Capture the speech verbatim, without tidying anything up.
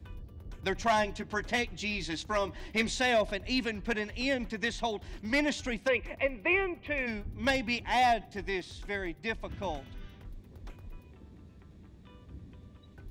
They're trying to protect Jesus from himself and even put an end to this whole ministry thing. And then to maybe add to this very difficult